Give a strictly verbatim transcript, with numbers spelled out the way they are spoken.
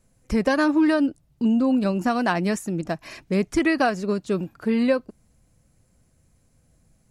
대단한 훈련 운동 영상은 아니었습니다. 매트를 가지고 좀 근력